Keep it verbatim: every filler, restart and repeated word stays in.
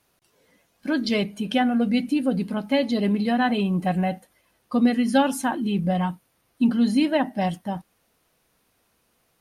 Progetti che hanno l'obiettivo di proteggere e migliorare Internet come risorsa libera, inclusiva e aperta.